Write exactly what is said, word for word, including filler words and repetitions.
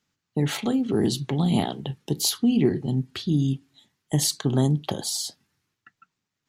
Their flavor is bland but sweeter than P. esculentus.